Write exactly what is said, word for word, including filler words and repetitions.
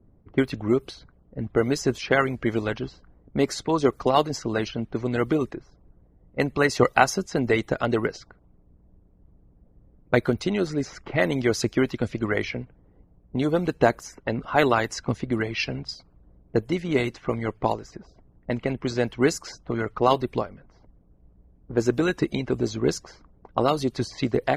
security groups, and permissive sharing privileges may expose your cloud installation to vulnerabilities and place your assets and data under risk. By continuously scanning your security configuration, NewVim detects and highlights configurations that deviate from your policies and can present risks to your cloud deployments. Visibility into these risks allows you to see the